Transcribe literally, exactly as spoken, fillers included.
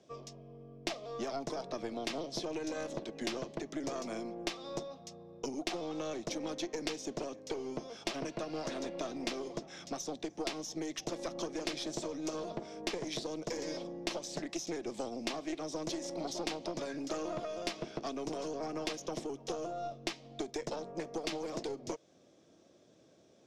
Hier encore t'avais mon nom sur les lèvres, depuis l'aube t'es plus la même. Où qu'on aille, tu m'as dit aimer c'est bateau. Rien n'est à moi, rien n'est à nous. Ma santé pour un smic, j'préfère crever riche et solo. Page zone air, cross celui qui se met devant. Ma vie dans un disque, mon son dans ton bendo. Un homme mort, un homme reste en photo. De tes hôtes nés pour mourir de beau.